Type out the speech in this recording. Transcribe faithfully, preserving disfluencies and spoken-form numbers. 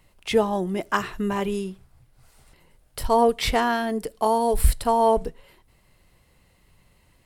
جام احمری. تا چند آفتاب